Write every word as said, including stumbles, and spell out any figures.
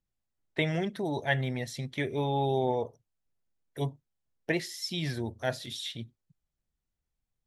Tem muito anime assim que eu, eu preciso assistir.